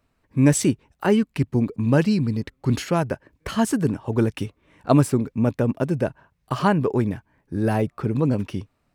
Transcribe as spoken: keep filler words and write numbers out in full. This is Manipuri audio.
ꯉꯁꯤ ꯑꯌꯨꯛꯀꯤ ꯄꯨꯡ ꯃꯔꯤ ꯃꯤꯅꯤꯠ ꯀꯨꯟꯊ꯭ꯔꯥꯗ ꯊꯥꯖꯗꯅ ꯍꯧꯒꯠꯂꯛꯈꯤ ꯑꯃꯁꯨꯡ ꯃꯇꯝ ꯑꯗꯨꯗ ꯑꯍꯥꯟꯕ ꯑꯣꯏꯅ ꯂꯥꯏ ꯈꯨꯔꯨꯝꯕ ꯉꯝꯈꯤ꯫